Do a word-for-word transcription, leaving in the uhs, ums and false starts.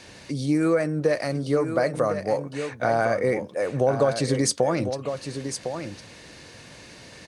You and and your you background. And, what, and your background. Uh, what, what got you to this point? What got you to this point?